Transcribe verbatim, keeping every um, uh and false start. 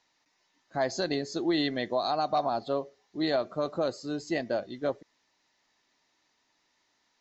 凯瑟琳是位于美国阿拉巴马州威尔科克斯县的一个非建制地区。